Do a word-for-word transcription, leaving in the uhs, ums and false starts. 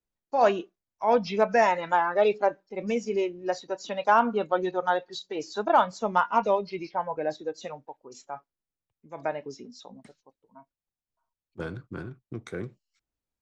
Poi oggi va bene, ma magari fra tre mesi le- la situazione cambia e voglio tornare più spesso, però insomma ad oggi diciamo che la situazione è un po' questa. Va bene così, insomma, per fortuna. Bene, bene, ok.